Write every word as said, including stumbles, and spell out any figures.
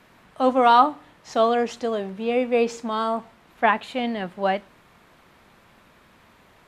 Overall, solar is still a very, very small fraction of what